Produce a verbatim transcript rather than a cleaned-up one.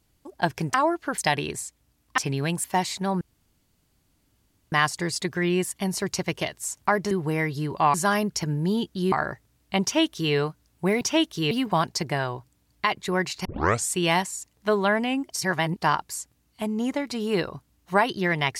of our per studies, continuing professional master's degrees and certificates are to where you are, designed to meet you are and take you where take you you want to go. At Georgetown C S, the learning servant stops, and neither do you. Write your next